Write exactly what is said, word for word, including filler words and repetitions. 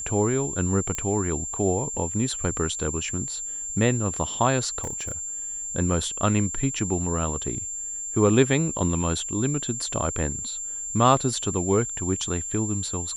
editorial and reportorial core of newspaper establishments, men of the highest culture and most unimpeachable morality, who are living on the most limited stipends, martyrs to the work to which they feel themselves